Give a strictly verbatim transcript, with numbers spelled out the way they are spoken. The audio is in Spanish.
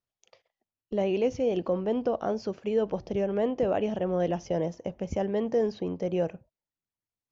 La iglesia y el convento han sufrido posteriormente varias remodelaciones, especialmente en su interior.